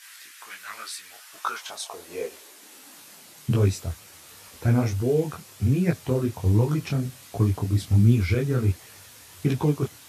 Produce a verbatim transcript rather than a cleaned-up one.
koje nalazimo u kršćanskoj vjeri. Doista, taj naš Bog nije toliko logičan koliko bismo mi željeli ili koliko